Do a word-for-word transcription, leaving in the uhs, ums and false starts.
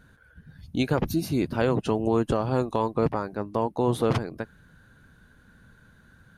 以及支持體育總會在香港舉辦更多高水平的